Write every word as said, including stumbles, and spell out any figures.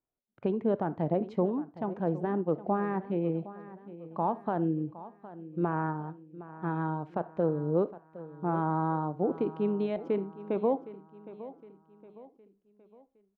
Kính thưa toàn thể đại chúng, trong thời gian vừa qua thì có phần mà à, Phật tử à, Vũ Thị Kim Niên trên Facebook